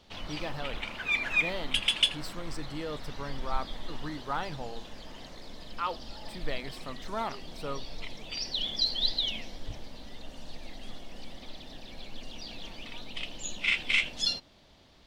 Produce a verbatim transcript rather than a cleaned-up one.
He got hella. Then he swings a deal to bring Rob Reed Reinhold out to Vegas from Toronto. So